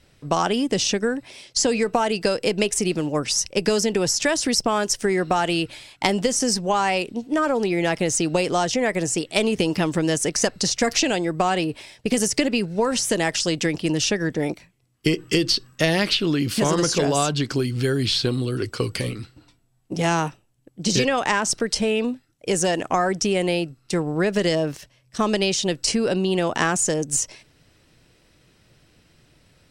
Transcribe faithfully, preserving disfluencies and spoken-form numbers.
body, the sugar. So your body go, it makes it even worse. It goes into a stress response for your body. And this is why not only you're not going to see weight loss, you're not going to see anything come from this except destruction on your body, because it's going to be worse than actually drinking the sugar drink. It, it's actually pharmacologically very similar to cocaine. Yeah. Did it, you know aspartame is an R D N A derivative combination of two amino acids?